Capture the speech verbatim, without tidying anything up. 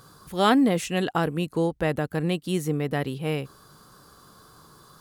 Afghan national army کو پیدا کرنے کی ذمہ داری ہے۔